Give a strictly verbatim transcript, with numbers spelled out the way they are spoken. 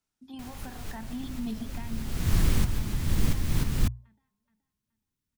Antiguo ferrocarril mexicano.